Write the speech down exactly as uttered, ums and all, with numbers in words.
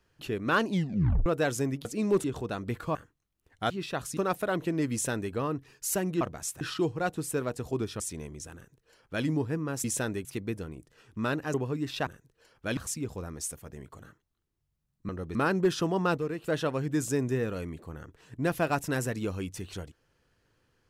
که من این را در زندگی از این موتی خودم بکارم. از یه شخصی متنفرم که نویسندگان سنگ بسته شهرت و ثروت خودشان سینه میزنند، ولی مهم است نویسندگی که بدانید من از روبه‌های شرند ولی شخصی خودم استفاده میکنم. من را ب... من به شما مدارک و شواهد زنده ارائه میکنم، نه فقط نظریه های تکراری.